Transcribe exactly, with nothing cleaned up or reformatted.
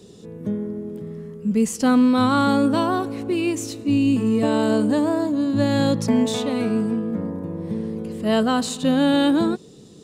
Bist am Allach, bist wie alle Welten schön, gefällt